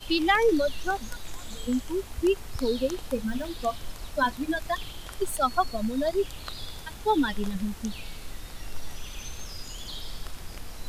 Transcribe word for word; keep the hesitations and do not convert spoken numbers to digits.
ପିଲାଏ ମଧ୍ୟ ଭାଇଙ୍କୁ ଠିକ୍ ଥୋଇଦେଇ ସେମାନଙ୍କ ସ୍ୱାଧୀନତା ସହ ଗମନରେ ହାତ ମାରି ନାହାନ୍ତି।